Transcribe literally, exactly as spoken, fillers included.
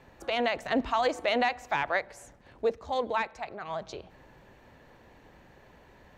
Spandex and polyspandex fabrics with cold black technology.